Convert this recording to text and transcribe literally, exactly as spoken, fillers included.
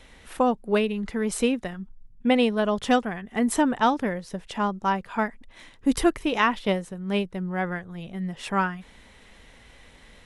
folk waiting to receive them, many little children, and some elders of childlike heart, who took the ashes and laid them reverently in the shrine.